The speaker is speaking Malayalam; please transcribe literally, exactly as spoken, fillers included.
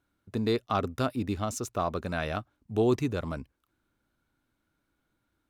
ത്തിന്റെ അർദ്ധ ഇതിഹാസ സ്ഥാപകനായ ബോധിധർമ്മൻ